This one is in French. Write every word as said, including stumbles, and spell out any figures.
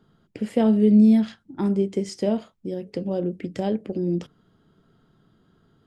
On peut faire venir un des testeurs directement à l'hôpital pour montrer.